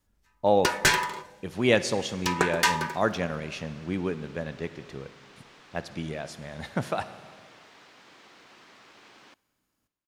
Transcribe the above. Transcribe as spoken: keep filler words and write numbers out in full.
Oh, if we had social media in our generation, we wouldn't have been addicted to it. That's B S, man.